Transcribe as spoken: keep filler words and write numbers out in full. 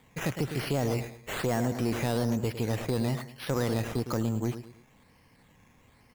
artificiales se han utilizado en investigaciones sobre la psicolingüística.